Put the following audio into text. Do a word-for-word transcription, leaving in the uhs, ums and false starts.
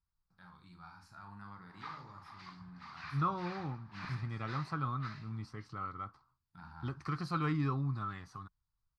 ¿Y vas a una barbería o vas a un... A no, unisex? En general a un salón unisex, la verdad. Ajá. Creo que solo he ido una vez a una